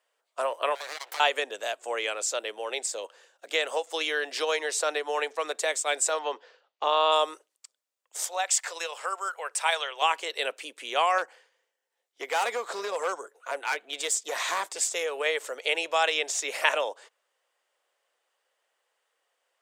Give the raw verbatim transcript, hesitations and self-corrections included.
I don't I don't dive into that for you on a Sunday morning. So, again, hopefully you're enjoying your Sunday morning from the text line. Some of them, um, flex Khalil Herbert or Tyler Lockett in a P P R. You got to go Khalil Herbert. I, I, you just you have to stay away from anybody in Seattle.